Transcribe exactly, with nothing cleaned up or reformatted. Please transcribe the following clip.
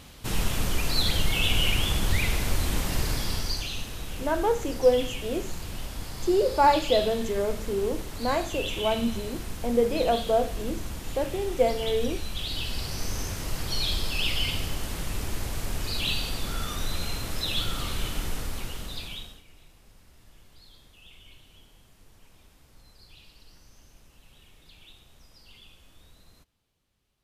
Number sequence is T five seven zero two nine six one G and the date of birth is thirteenth January